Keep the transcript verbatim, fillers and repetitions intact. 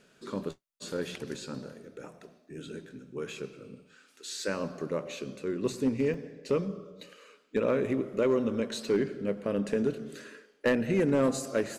conversation every Sunday about the music and the worship and the sound production too. Listening here, Tim, you know, he, they were in the mix too, no pun intended. And he announced a